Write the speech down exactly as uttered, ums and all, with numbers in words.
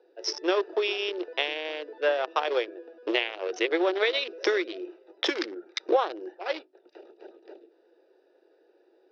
a Snow Queen, and the Highwayman. Now, is everyone ready? Three, two, one, fight!